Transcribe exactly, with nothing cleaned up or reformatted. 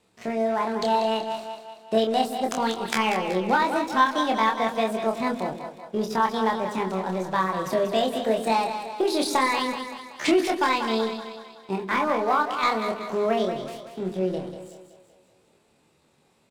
Crew, I don't get it. They missed the point entirely. He wasn't talking about the physical temple. He was talking about the temple of his body. So he basically said, here's your sign, crucify me, and I will walk out of the grave in three days.